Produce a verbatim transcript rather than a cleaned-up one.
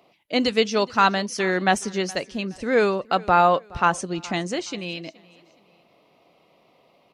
individual comments or messages that came through about possibly transitioning.